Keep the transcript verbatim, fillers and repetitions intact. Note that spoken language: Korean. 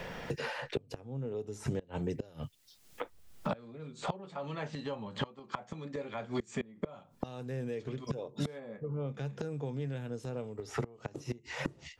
좀 자문을 얻었으면 합니다. 아유, 그럼 서로 자문하시죠. 뭐 저도 같은 문제를 가지고 있으니까. 아, 네네, 저도, 그렇죠. 네. 그러면 같은 고민을 하는 사람으로 서로 같이